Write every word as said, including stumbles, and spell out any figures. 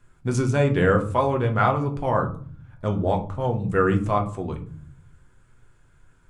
Missus Adair followed him out of the park and walked home very thoughtfully.